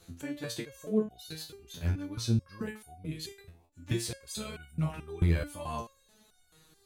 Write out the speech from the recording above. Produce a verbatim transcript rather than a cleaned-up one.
fantastic affordable systems, and there was some dreadful music. This episode of Not an Audiophile